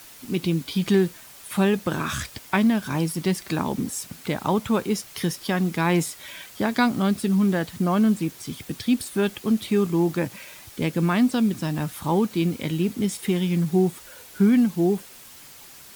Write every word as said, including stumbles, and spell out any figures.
mit dem Titel Vollbracht, eine Reise des Glaubens. Der Autor ist Christian Geis, Jahrgang neunzehnhundertneunundsiebzig, Betriebswirt und Theologe, der gemeinsam mit seiner Frau den Erlebnisferienhof Höhenhof